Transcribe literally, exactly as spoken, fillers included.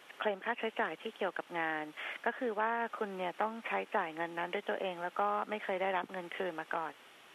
เคลมค่าใช้จ่ายที่เกี่ยวกับงานก็คือว่าคุณเนี่ยต้องใช้จ่ายเงินนั้นด้วยตัวเองแล้วก็ไม่เคยได้รับเงินคืนมาก่อน